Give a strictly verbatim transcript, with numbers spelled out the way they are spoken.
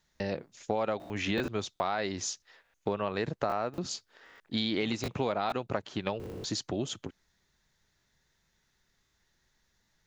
Fora alguns dias, meus pais foram alertados e eles imploraram para que não se expulse, porque